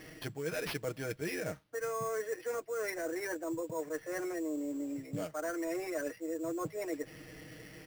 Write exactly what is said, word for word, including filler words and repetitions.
¿Se puede dar ese partido de despedida? Pero yo, yo no puedo ir a River tampoco a ofrecerme ni, ni, ni, claro. ni pararme ahí a decir, no, no tiene que